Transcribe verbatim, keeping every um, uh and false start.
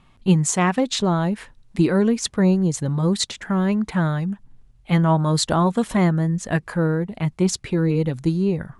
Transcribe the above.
In savage life, the early spring is the most trying time, and almost all the famines occurred at this period of the year.